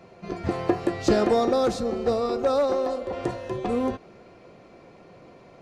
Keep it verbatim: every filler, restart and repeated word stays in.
শ্যামল সুন্দর